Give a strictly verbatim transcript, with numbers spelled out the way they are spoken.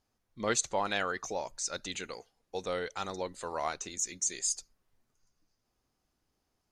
Most binary clocks are digital, although analog varieties exist.